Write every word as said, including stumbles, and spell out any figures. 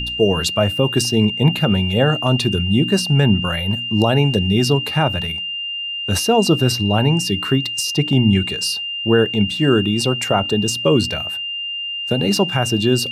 spores by focusing incoming air onto the mucous membrane lining the nasal cavity. The cells of this lining secrete sticky mucus, where impurities are trapped and disposed of. The nasal passages